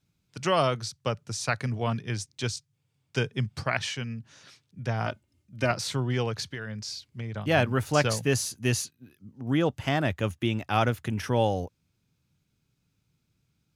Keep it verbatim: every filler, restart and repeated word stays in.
the drugs, but the second one is just the impression that that surreal experience made on yeah, him. Yeah, it reflects so. this this real panic of being out of control.